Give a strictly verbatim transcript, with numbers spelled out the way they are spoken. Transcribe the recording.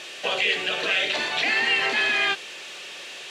Fuck in the play.